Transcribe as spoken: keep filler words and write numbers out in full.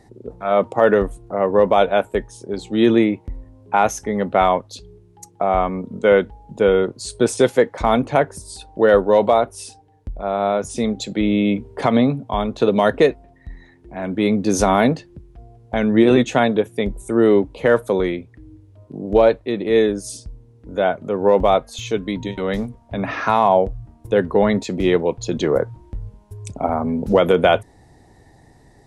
uh, part of uh, robot ethics is really asking about um, the the specific contexts where robots uh, seem to be coming onto the market and being designed, and really trying to think through carefully what it is that the robots should be doing and how they're going to be able to do it. Um, whether that's